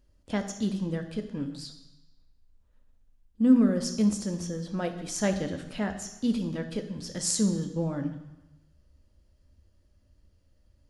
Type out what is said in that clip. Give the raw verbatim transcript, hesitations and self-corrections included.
cats eating their kittens. Numerous instances might be cited of cats eating their kittens as soon as born.